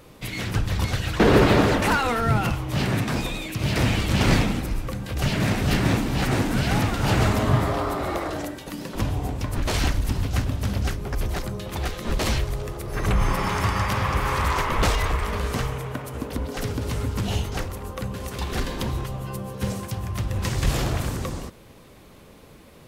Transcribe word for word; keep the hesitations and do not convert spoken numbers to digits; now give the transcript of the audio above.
Power up.